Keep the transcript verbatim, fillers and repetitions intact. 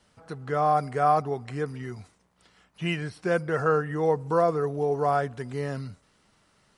of God, God will give you. Jesus said to her, your brother will rise again.